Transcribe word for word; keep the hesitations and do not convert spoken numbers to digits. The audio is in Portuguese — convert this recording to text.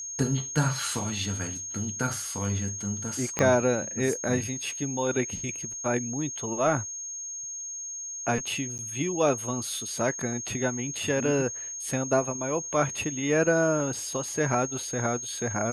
Tanta soja, velho. Tanta soja, tanta E, soja, cara, tanta e- a soja. gente que mora aqui, que vai muito lá, a gente viu o avanço, saca? Antigamente Uhum. era, você andava a maior parte ali, era só cerrado, cerrado, cerrado.